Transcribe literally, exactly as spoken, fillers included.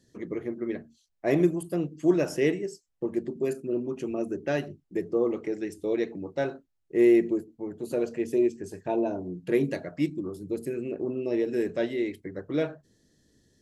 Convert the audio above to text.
Porque, por ejemplo, mira, a mí me gustan full las series porque tú puedes tener mucho más detalle de todo lo que es la historia como tal. Eh, pues porque tú sabes que hay series que se jalan treinta capítulos, entonces tienes un, un nivel de detalle espectacular.